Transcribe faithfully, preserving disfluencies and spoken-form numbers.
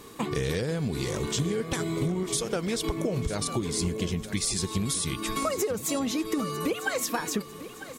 É, mulher, o dinheiro tá curto, só dá mesmo pra comprar as coisinhas que a gente precisa aqui no sítio. Pois eu sei um jeito bem mais fácil.